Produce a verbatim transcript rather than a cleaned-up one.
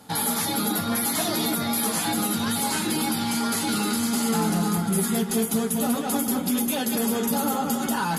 Get